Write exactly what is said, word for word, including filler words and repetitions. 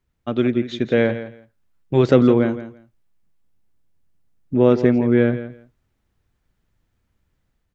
माधुरी दीक्षित है, वो सब लोग हैं। बहुत सही मूवी है।